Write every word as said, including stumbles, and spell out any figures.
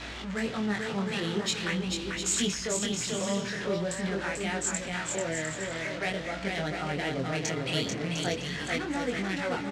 right on that homepage, I see so many people who listen to a podcast or read a book and they're like, oh, I gotta go right to the page. It's like, I don't know that you want to talk about